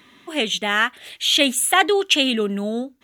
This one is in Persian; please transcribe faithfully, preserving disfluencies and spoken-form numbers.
هجده ششصد و چهل و نه